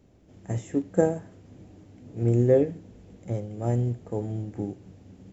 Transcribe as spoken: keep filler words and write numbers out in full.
Ashoka, Bellur and Mankombu.